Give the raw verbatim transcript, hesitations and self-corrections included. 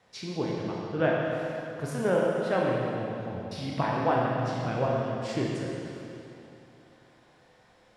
轻微的嘛，对不对？可是呢，像美国几百万人、几百万人确诊，